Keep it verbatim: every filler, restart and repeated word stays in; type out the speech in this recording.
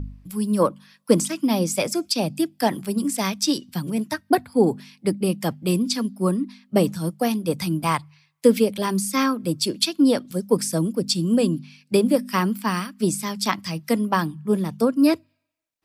Vui nhộn, quyển sách này sẽ giúp trẻ tiếp cận với những giá trị và nguyên tắc bất hủ được đề cập đến trong cuốn bảy thói quen để thành đạt, từ việc làm sao để chịu trách nhiệm với cuộc sống của chính mình đến việc khám phá vì sao trạng thái cân bằng luôn là tốt nhất.